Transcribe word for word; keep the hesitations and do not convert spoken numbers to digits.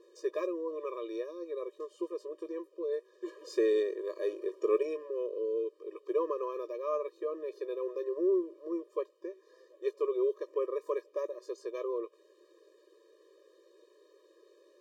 hace cargo de una realidad que la región sufre hace mucho tiempo. De, se, hay, el terrorismo o los pirómanos han atacado a la región y generado un daño muy, muy fuerte, y esto lo que busca es poder reforestar, hacerse cargo de los